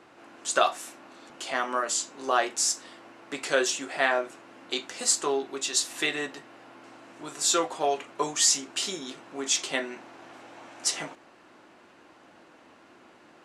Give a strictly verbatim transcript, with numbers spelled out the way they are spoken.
stuff. Cameras, lights, because you have a pistol which is fitted with the so-called O C P, which can temp